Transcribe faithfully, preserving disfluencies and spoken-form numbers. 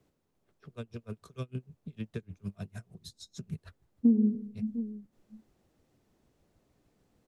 중간중간 그런 일들을 좀 많이 하고 있었습니다. 음. 예.